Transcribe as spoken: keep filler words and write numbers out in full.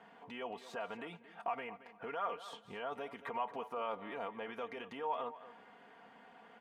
deal was seventy. I mean, who knows? You know, they could come up with, uh, you know, maybe they'll get a deal on...